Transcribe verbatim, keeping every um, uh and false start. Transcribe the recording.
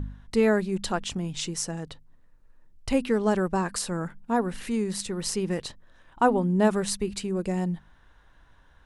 "Dare you touch me," she said. "Take your letter back, sir. I refuse to receive it. I will never speak to you again."